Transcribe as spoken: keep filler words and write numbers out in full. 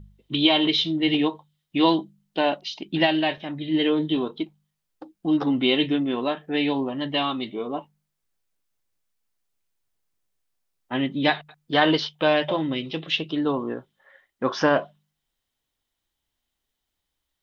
bir yerleşimleri yok. Yolda işte ilerlerken birileri öldüğü vakit uygun bir yere gömüyorlar ve yollarına devam ediyorlar. Hani ya- yerleşik bir hayat olmayınca bu şekilde oluyor. Yoksa